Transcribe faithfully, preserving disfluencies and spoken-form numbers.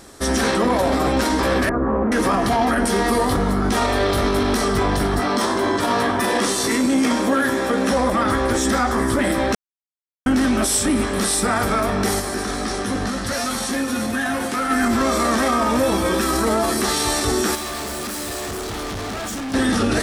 If I wanted to go, it needs work before I could stop a thing. In the seat beside her, the pedals in the metal, burning rubber all over the road.